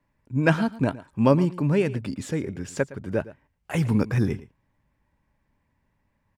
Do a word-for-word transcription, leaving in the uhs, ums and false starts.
ꯅꯍꯥꯛꯅ ꯃꯃꯤ ꯀꯨꯝꯍꯩ ꯑꯗꯨꯒꯤ ꯏꯁꯩ ꯑꯗꯨ ꯁꯛꯄꯗꯨꯗ ꯑꯩꯕꯨ ꯉꯛꯍꯜꯂꯦ꯫